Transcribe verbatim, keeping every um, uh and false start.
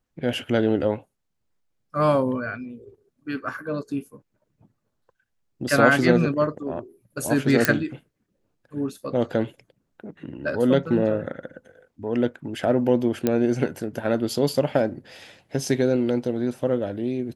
يا شكلها جميل أوي. اه يعني بيبقى حاجة لطيفة. بس كان معرفش ازاي عاجبني برضو، بس معرفش ازاي بيخلي. تب- قول اتفضل. اه كم لا بقول لك اتفضل انت. ما بقول لك مش عارف برضه اشمعنى دي زنقة الامتحانات، بس هو الصراحة يعني تحس كده ان انت لما تيجي تتفرج عليه